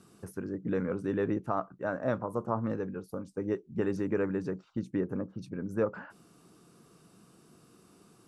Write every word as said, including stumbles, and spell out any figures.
sürece bilemiyoruz. İleriyi ta- yani en fazla tahmin edebiliriz. Sonuçta ge- geleceği görebilecek hiçbir yetenek hiçbirimizde yok.